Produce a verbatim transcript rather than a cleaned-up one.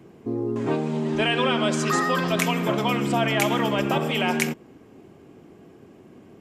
Tere tulemast siis Sportland kolm korda kolm sarja Võrumaa etapile.